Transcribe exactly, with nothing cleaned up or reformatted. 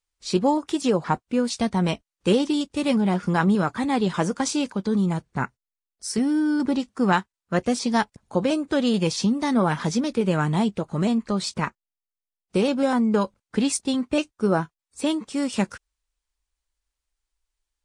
死亡記事を発表したため、デイリーテレグラフが見はかなり恥ずかしいことになった。スーブリックは、私がコベントリーで死んだのは初めてではないとコメントした。デーブ&クリスティン・ペックは、せんきゅうひゃく